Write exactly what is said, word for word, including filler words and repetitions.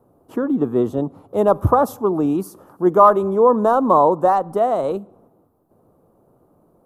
Security Division in a press release regarding your memo that day